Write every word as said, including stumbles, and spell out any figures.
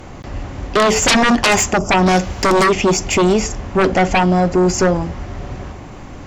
If someone asked the farmer to leave his trees, would the farmer do so?